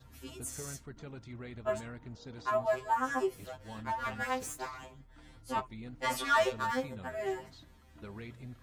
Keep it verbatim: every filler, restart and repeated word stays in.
The current fertility rate of American citizens is one point six. But the influx of the Latino nations, the rate increased.